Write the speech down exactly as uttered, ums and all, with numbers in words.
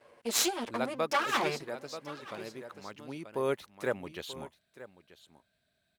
لگ بگ أکِس رٮ۪تس منٛز بنٲوِکھ مجموعی پٲٹھۍ ترٛےٚ مُجسمہٕ۔